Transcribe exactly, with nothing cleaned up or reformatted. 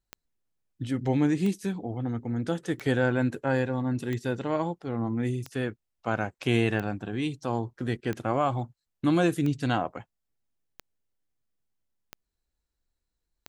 Yo, vos me dijiste, o bueno, me comentaste que era, la, ent- ah, era una entrevista de trabajo, pero no me dijiste para qué era la entrevista o de qué trabajo. No me definiste nada, pues.